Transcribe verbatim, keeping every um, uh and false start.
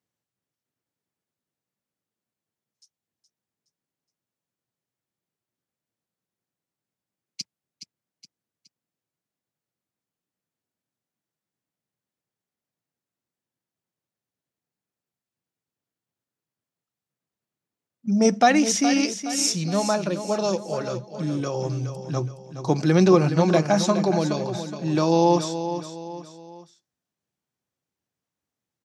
Me parece, Me parece, si no mal si recuerdo, no o lo, lo, lo, lo, lo complemento con los nombres acá, son como los, los